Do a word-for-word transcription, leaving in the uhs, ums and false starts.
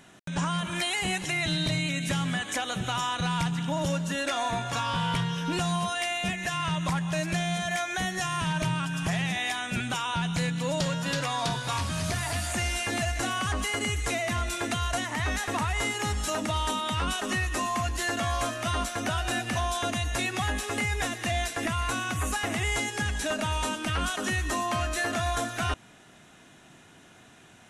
राजधानी दिल्ली जब चलता राजगुजरों का, नोएडा भटनेर में जा रहा है अंदाज गुजरों का। तहसील दादरी के अंदर है भाई रुतबा आज गुजरों का। तलकोर की मंडी में देखा सही नखरा नाज गुजरों का।